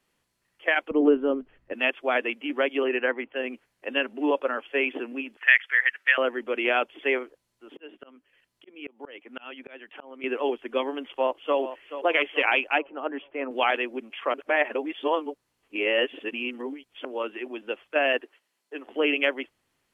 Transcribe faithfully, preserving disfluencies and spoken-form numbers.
capitalism, and that's why they deregulated everything, and then it blew up in our face, and we, the taxpayer, had to bail everybody out to save the system. Give me a break. And now you guys are telling me that, oh, it's the government's fault. So, so like I say, I, I can understand why they wouldn't trust bad. We saw, yes, the reason was it was the Fed inflating everything